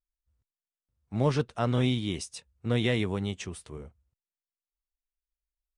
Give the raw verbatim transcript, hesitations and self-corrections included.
Может, оно и есть, но я его не чувствую.